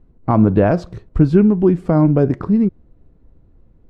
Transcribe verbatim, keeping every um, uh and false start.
On the desk, presumably found by the cleaning